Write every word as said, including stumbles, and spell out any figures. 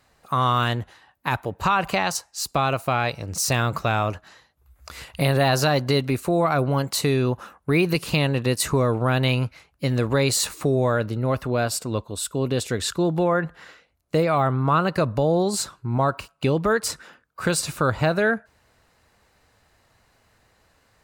on Apple Podcasts, Spotify, and SoundCloud. And as I did before, I want to read the candidates who are running in the race for the Northwest Local School District School Board. They are Monica Bowles, Mark Gilbert, Christopher Heather,